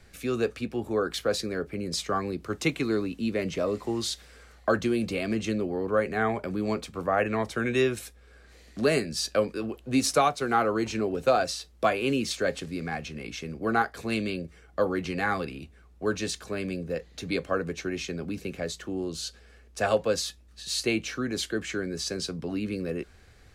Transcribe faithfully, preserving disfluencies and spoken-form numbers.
I feel that people who are expressing their opinions strongly, particularly evangelicals, are doing damage in the world right now, and we want to provide an alternative lens. Um, these thoughts are not original with us by any stretch of the imagination. We're not claiming originality. We're just claiming that to be a part of a tradition that we think has tools to help us stay true to Scripture in the sense of believing that it